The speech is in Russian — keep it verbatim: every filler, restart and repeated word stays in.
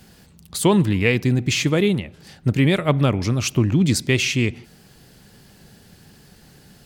Сон влияет и на пищеварение. Например, обнаружено, что люди, спящие